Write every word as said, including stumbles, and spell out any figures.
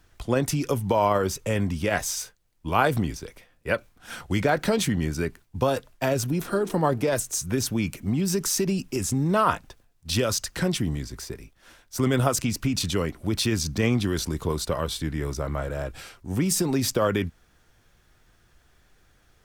plenty of bars, and yes, live music. Yep, we got country music, but as we've heard from our guests this week, Music City is not just country music city. Slim and Husky's Pizza Joint, which is dangerously close to our studios, I might add, recently started